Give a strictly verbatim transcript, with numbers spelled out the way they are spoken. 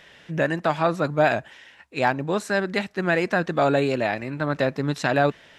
ده انت وحظك بقى. يعني بص، دي احتماليتها بتبقى قليلة، يعني انت ما تعتمدش عليها